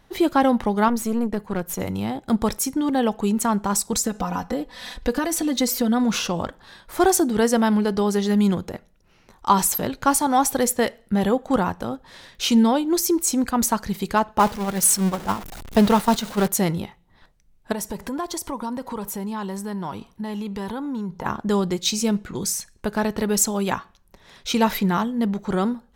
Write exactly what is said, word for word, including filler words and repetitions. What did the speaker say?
Fiecare un program zilnic de curățenie, împărțindu-ne locuința în task-uri separate, pe care să le gestionăm ușor, fără să dureze mai mult de douăzeci de minute. Astfel, casa noastră este mereu curată și noi nu simțim că am sacrificat patru ore sâmbătă pentru a face curățenie. Respectând acest program de curățenie ales de noi, ne eliberăm mintea de o decizie în plus pe care trebuie să o ia și la final ne bucurăm